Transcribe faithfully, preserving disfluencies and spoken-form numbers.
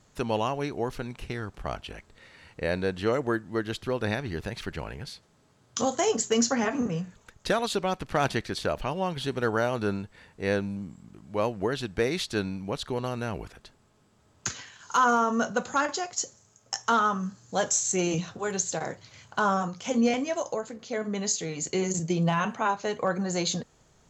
The Malawi Orphan Care Project. And uh, Joy, we're we're just thrilled to have you here. Thanks for joining us. Well, thanks. Thanks for having me. Tell us about the project itself. How long has it been around, and, and well, where's it based, and what's going on now with it? Um, the project, um, let's see, where to start. Um, Kanyenyevu Orphan Care Ministries is the nonprofit organization